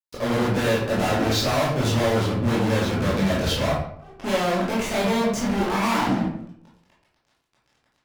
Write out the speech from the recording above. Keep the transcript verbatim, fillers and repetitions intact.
A little bit about yourself as well as what you guys are building at the spa. Feel excited to be on.